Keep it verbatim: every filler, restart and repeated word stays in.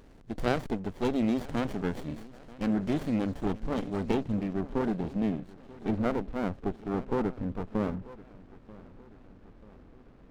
the task of deflating these controversies and reducing them to a point where they can be reported as news is not a task which the reporter can perform.